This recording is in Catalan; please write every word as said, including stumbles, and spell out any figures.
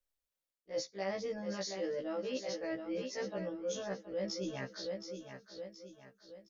Les planes d'inundació de l'Obi es caracteritzen per nombrosos afluents i llacs.